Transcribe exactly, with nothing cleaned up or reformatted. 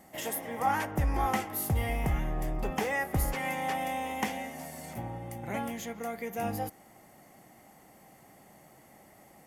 Якщо співатиму пісні, тобі пісні. Раніше прокидався